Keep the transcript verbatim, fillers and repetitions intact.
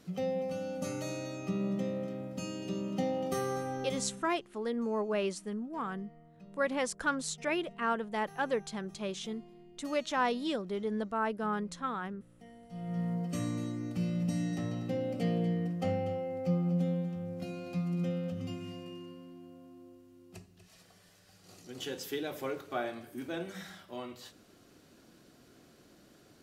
It is frightful in more ways than one, for it has come straight out of that other temptation to which I yielded in the bygone time. Ich wünsche jetzt viel Erfolg beim Üben und